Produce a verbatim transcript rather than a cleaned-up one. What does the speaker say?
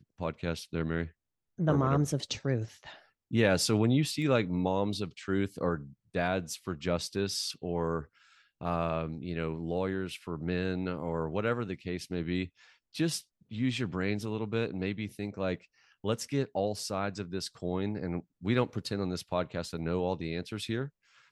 podcast there, Mary? The Moms of Truth. Yeah. So when you see like Moms of Truth or Dads for Justice or, um, you know, Lawyers for Men or whatever the case may be, just use your brains a little bit and maybe think like, let's get all sides of this coin. And we don't pretend on this podcast to know all the answers here,